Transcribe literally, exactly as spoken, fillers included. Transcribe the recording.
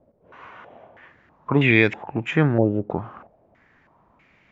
привет, включи музыку